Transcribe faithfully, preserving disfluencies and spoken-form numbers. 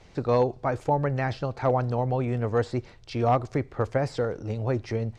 ago by former National Taiwan Normal University geography professor Lin Huijun